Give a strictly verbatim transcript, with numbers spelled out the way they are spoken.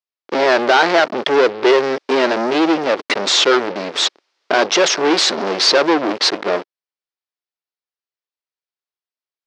And I happen to have been in a meeting of conservatives uh, just recently, several weeks ago.